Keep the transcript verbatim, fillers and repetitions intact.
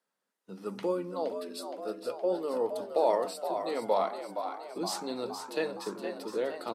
The boy noticed that the owner of the bar stood nearby, listening attentively to their conversation.